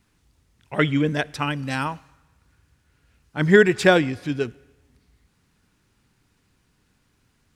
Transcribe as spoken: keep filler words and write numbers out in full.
Are you in that time now? I'm here to tell you through the